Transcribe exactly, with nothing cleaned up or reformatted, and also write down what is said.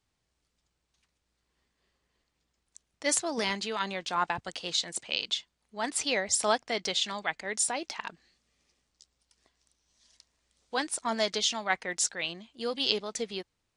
This will land you on your Job Applications page. Once here, select the Additional Records Side tab. Once on the Additional Records screen, you will be able to view